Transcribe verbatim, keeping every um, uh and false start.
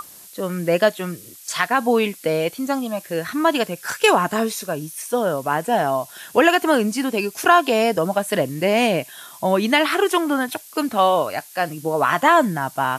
좀 내가 좀 작아 보일 때 팀장님의 그 한마디가 되게 크게 와닿을 수가 있어요. 맞아요. 원래 같으면 은지도 되게 쿨하게 넘어갔을 앤데 어, 이날 하루 정도는 조금 더 약간 뭐가 와닿았나 봐.